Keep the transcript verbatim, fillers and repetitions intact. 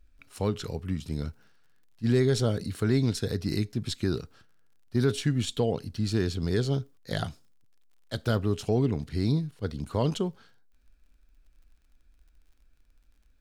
folks oplysninger. De lægger sig i forlængelse af de ægte beskeder. Det, der typisk står i disse sms'er, er, at der er blevet trukket nogle penge fra din konto,